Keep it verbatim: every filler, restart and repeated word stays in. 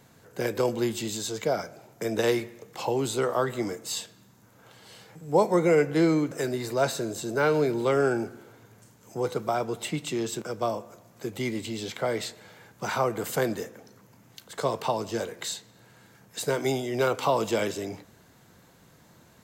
that don't believe Jesus is God. And they pose their arguments. What we're going to do in these lessons is not only learn what the Bible teaches about the deity of Jesus Christ, but how to defend it. It's called apologetics. It's not meaning you're not apologizing.